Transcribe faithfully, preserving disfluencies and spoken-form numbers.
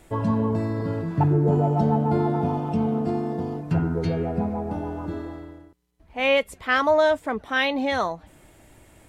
Hey, it's Pamela from Pine Hill.